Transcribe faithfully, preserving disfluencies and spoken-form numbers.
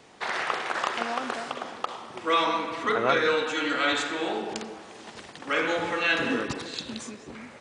From Fruitvale Junior High School, Raymond Fernandez.